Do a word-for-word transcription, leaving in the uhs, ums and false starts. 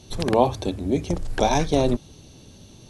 تو راه دادی، بگه برگردیم